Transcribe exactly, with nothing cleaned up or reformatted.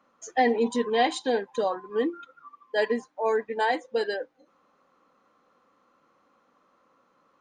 It's an international tournament that is organized by the